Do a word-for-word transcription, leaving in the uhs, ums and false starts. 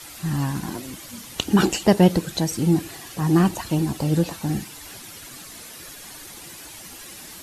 магадaltaй байдаг учраас энэ наад захын одоо эрүүл ахуйн